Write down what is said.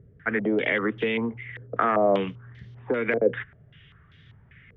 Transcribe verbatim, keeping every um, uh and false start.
trying to do everything. Um, so that